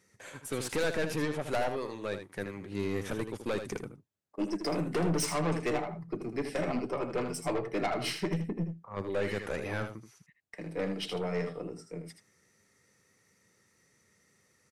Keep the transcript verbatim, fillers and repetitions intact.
بس المشكله ما كانش بينفع في الالعاب الاونلاين، كان بيخليك اوف لاين كده. كنت بتقعد جنب اصحابك تلعب، كنت بجد فعلا بتقعد جنب اصحابك تلعب. والله كانت ايام. كانت ايام مش طبيعيه خالص.